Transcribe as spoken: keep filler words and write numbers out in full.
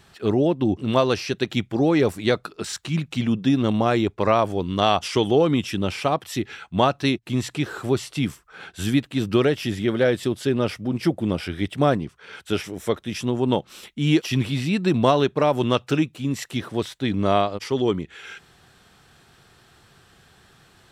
роду мала ще такий прояв, як скільки людина має право на шоломі чи на шапці мати кінських хвостів. Звідки, до речі, з'являється оцей наш бунчук у наших гетьманів. Це ж фактично воно. І чингізіди мали право на три кінські хвости на шоломі.